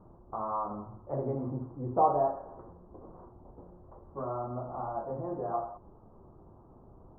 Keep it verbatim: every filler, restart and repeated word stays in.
Um, and again, you, you saw that from uh, the handout.